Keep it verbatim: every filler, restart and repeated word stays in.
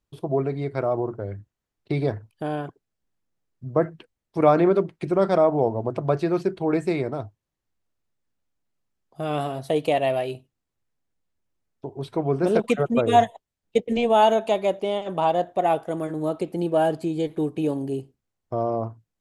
उसको बोल रहे कि ये खराब और का है, ठीक है। हाँ। बट पुराने में तो कितना खराब हुआ होगा, मतलब बचे तो सिर्फ थोड़े से ही है ना। हाँ हाँ, सही कह रहा है भाई। तो उसको बोलते हैं मतलब कितनी सभ्यता है। बार, कितनी बार क्या कहते हैं, भारत पर आक्रमण हुआ, कितनी बार चीजें टूटी होंगी। हाँ,